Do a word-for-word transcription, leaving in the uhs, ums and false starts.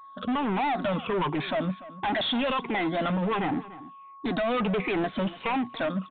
Många av de frågor som engagerat mig genom åren idag befinner sig i centrum